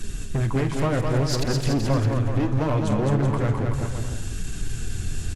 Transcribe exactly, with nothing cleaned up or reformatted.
In a great fireplace, ten feet high, big logs roared and crackled.